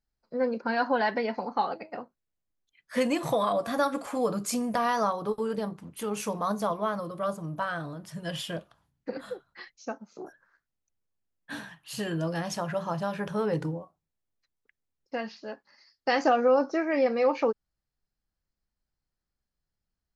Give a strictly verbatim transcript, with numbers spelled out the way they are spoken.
那你朋友后来被你哄好了没有？肯定哄啊！我他当时哭我都惊呆了，我都有点不就是手忙脚乱的，我都不知道怎么办了，真的是。笑死了。是的，我感觉小时候好笑事特别多。确实，咱小时候就是也没有手